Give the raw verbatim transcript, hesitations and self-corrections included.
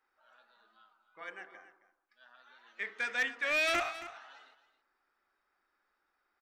কয় না কা একটা দায়িত্ব